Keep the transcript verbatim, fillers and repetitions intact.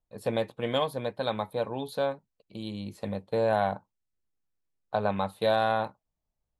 Se mete, primero se mete a la mafia rusa y se mete a, a la mafia.